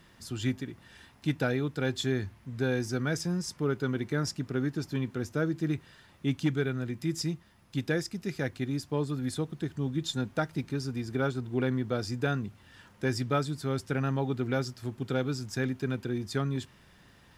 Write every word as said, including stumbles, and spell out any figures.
служители. Китай отрече да е замесен. Според американски правителствени представители и кибераналитици, китайските хакери използват високотехнологична тактика, за да изграждат големи бази данни. Тези бази от своя страна могат да влязат в употреба за целите на традиционния